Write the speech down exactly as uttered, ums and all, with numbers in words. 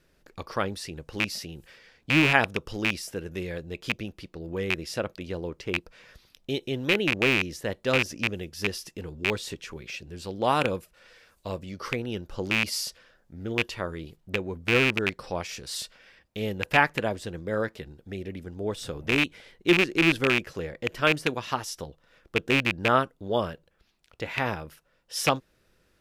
a crime scene, a police scene. You have the police that are there, and they're keeping people away. They set up the yellow tape. In, in many ways, that does even exist in a war situation. There's a lot of, of Ukrainian police, military that were very, very cautious. And the fact that I was an American made it even more so. They, it was, it was very clear. At times they were hostile, but they did not want to have some